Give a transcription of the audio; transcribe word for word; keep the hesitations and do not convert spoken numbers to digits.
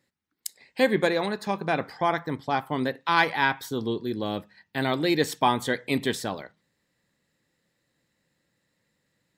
Hey everybody, I want to talk about a product and platform that I absolutely love and our latest sponsor, Interseller.